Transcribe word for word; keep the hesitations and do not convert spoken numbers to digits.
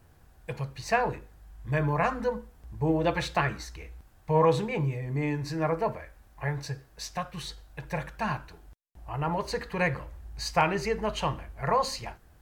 podpisały memorandum budapesztańskie, porozumienie międzynarodowe mające status traktatu, a na mocy którego Stany Zjednoczone, Rosja